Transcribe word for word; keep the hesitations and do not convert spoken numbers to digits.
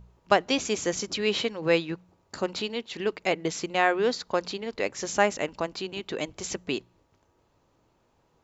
but this is a situation where you continue to look at the scenarios continue to exercise and continue to anticipate